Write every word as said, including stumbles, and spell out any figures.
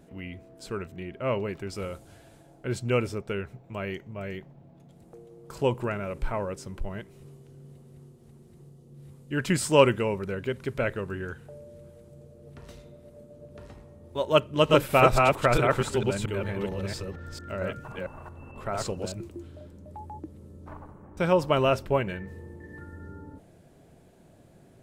we sort of need... Oh, wait, there's a... I just noticed that there, my, my cloak ran out of power at some point. You're too slow to go over there. Get get back over here. Let, let, let the fast, fast crystal, crystal men go handle this. Alright, yeah. Crystal men. What the hell's my last point in?